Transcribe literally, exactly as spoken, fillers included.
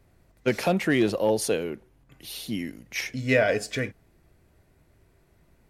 The country is also huge. Yeah, it's gigantic.